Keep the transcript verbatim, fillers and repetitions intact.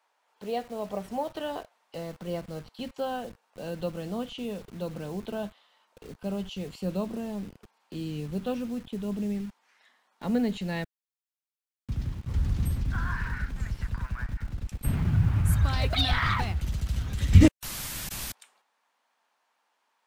Приятного просмотра, э, приятного аппетита, э, доброй ночи, доброе утро. Короче, все доброе. И вы тоже будьте добрыми. А мы начинаем. Спайк на Б.